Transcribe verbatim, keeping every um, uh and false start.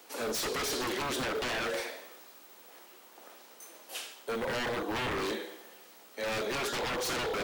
And so basically, here's an organic in all the glory, and here's the hard cell